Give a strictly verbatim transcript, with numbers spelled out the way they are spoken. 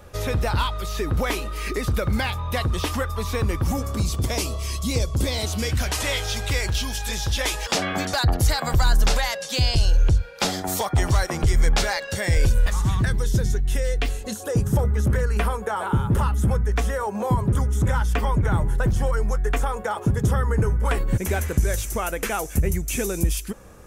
To the opposite way, it's the Mac that the strippers and the groupies pay. Yeah, bands make her dance, you can't juice this J. We about to terrorize the rap game. Fuck it right and give it back pain. Ever since a kid, it stayed focused, barely hung out. Pops went to jail, mom Dukes got sprung out. Like Jordan with the tongue out, determined to win. And got the best product out, and you killing the street.